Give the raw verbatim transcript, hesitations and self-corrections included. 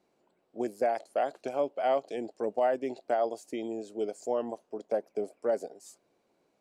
with that fact to help out in providing Palestinians with a form of protective presence.